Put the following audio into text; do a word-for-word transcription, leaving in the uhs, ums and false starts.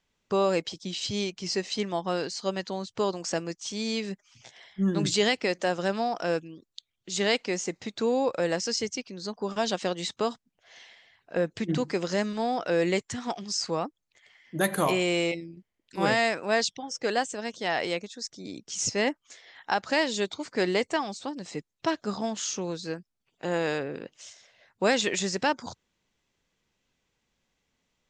sport et puis qui fi qui se filment en re se remettant au sport, donc ça motive. Donc je Mmh. dirais que tu as vraiment, hem, je dirais que c'est plutôt, heu, la société qui nous encourage à faire du sport, heu, plutôt Mmh. que vraiment, heu, l'état en soi. D'accord. Et Ouais. ouais, ouais, je pense que là, c'est vrai qu'il y a il y a quelque chose qui qui se fait. Après, je trouve que l'état en soi ne fait pas grand-chose. Heu, ouais, je je sais pas pour